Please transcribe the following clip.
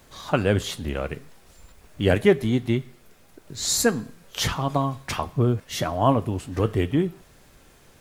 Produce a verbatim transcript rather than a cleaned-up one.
할랩신디야리 야르게디디 심 차다 작부 상황을 두서 저대디